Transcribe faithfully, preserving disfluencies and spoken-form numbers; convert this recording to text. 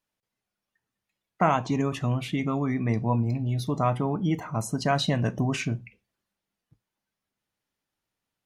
大急流城是一个位于美国明尼苏达州伊塔斯加县的都市。